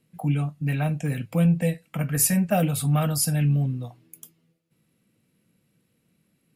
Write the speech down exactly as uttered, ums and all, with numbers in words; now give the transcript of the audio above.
círculo delante del puente representa a los humanos en el mundo.